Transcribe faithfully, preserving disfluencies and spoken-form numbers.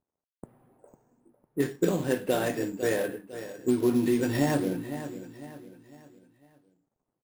If Bill had died in bed, we wouldn't even have him.